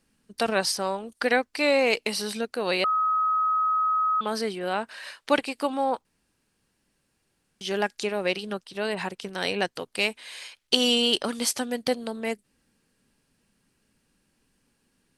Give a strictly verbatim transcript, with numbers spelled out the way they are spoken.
Tienes razón, creo que eso es lo que voy a más de ayuda, porque como yo la quiero ver y no quiero dejar que nadie la toque, y honestamente no me